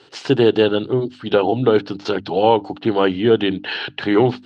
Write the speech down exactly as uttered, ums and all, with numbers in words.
der der dann irgendwie da rumläuft und sagt: „Oh, guck dir mal hier den Triumph